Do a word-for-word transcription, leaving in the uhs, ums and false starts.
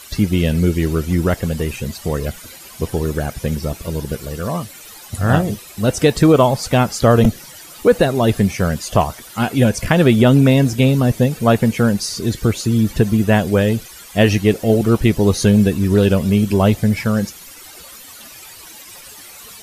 T V and movie review recommendations for you before we wrap things up a little bit later on. All right. Uh, let's get to it all, Scott, starting with that life insurance talk. Uh, you know, it's kind of a young man's game, I think. Life insurance is perceived to be that way. As you get older, people assume that you really don't need life insurance.